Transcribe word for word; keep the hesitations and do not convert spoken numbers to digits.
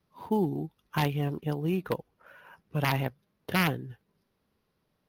who I am illegal, but I have done